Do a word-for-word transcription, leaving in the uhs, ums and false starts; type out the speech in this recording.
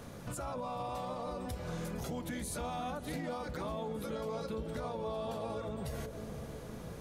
წავალ ხუთი საათია გაუძრევად დგავარ